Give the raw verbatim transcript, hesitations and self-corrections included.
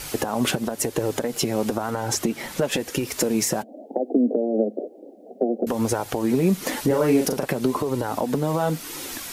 Je tá omša dvadsiateho tretieho decembra za všetkých, ktorí sa takýmkoľvek spôsobom zapojili. Ďalej je to taká duchovná obnova.